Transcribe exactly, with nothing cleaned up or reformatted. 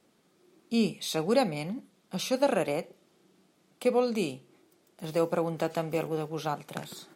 I, segurament, això darreret, què vol dir?, es deu preguntar també algú de vosaltres.